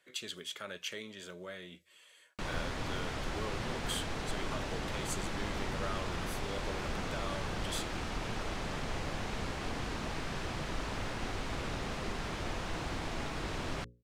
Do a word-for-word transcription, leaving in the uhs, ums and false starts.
pictures which kind of changes the way uh, the, the world looks. So you have bookcases moving around and the floor going up and down, and just